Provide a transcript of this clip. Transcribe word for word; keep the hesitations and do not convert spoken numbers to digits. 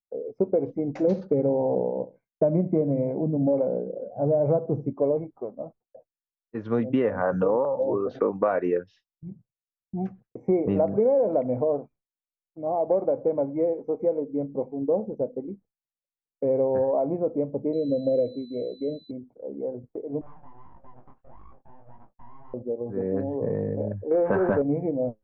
súper simple, pero también tiene un humor eh, a, a ratos psicológico, ¿no? Es muy vieja, ¿no? Entonces, O eso. son varias. Mm, sí, la Mil- primera es la mejor, ¿no? Aborda temas bien, sociales bien profundos, esa película, pero al mismo tiempo tiene un humor así bien, bien simple. Y el, el humor de los Sí, desnudos, o sea, sí. es, es buenísimo.